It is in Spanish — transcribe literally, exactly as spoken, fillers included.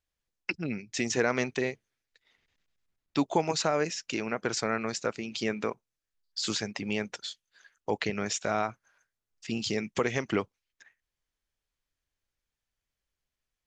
Sinceramente, ¿tú cómo sabes que una persona no está fingiendo sus sentimientos o que no está fingiendo? Por ejemplo,